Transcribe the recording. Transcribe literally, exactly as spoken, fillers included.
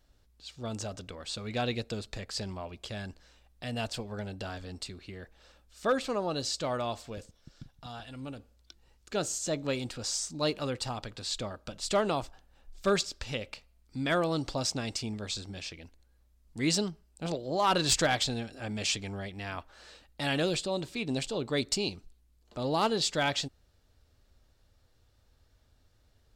Just runs out the door. So we got to get those picks in while we can, and that's what we're going to dive into here. First one I want to start off with, uh, and I'm going to it's going to segue into a slight other topic to start, but starting off, first pick, Maryland plus nineteen versus Michigan. Reason? There's a lot of distraction at Michigan right now, and I know they're still undefeated, and they're still a great team, but a lot of distraction.